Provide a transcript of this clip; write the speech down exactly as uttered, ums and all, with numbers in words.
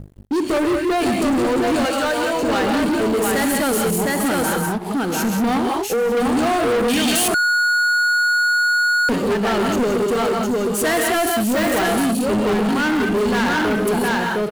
nítorí pé ìdíwọ̀n orí ọjọ́ yóò wà ní ìpele sẹ́tíọ̀sì sẹ́tíọ̀sì mọ́kànlá ṣùgbọ́n òòrùn yóò rí ìjọba ojú ọjọ́ sẹ́tíọ̀sì yóò wà ní ìpele márùnléláàádọ́ta.